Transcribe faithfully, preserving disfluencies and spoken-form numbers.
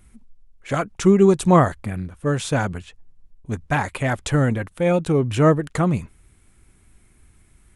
shot true to its mark, and the first savage, with back half turned, had failed to observe it coming.